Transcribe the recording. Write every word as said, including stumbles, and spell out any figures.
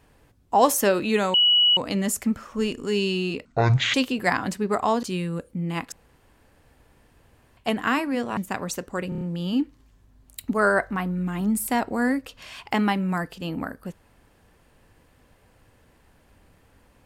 Also, you know, in this completely shaky ground, we were all due next. And I realized that were supporting me were my mindset work and my marketing work with